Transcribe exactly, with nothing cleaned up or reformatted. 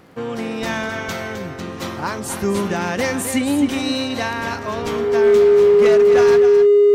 Angstudaren zingira ontan gertara